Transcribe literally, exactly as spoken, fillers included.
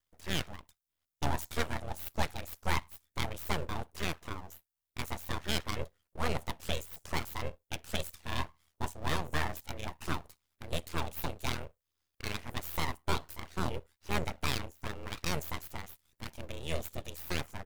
tablet. It was covered with splitting squats that resembled tadpoles. As it so happened, one of the priest's person, the priest her, was well versed in the occult, and he told Saint John, I have a set of books at home handed down from my ancestors that can be used to decipher